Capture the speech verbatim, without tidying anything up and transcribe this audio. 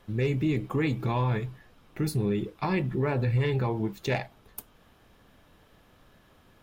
may be a great guy. Personally, I'd rather hang out with Jack.